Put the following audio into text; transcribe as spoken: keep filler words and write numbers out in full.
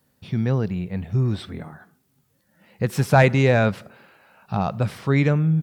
humility in whose we are. It's this idea of uh, the freedom